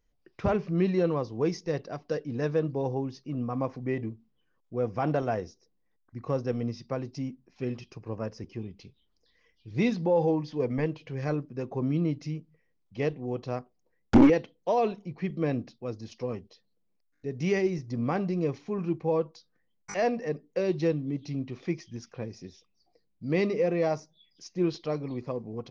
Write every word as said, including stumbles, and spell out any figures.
twelve million was wasted after eleven boreholes in Mamafubedu were vandalized because the municipality failed to provide security. These boreholes were meant to help the community get water, yet all equipment was destroyed. The D A is demanding a full report and an urgent meeting to fix this crisis. Many areas still struggle without water.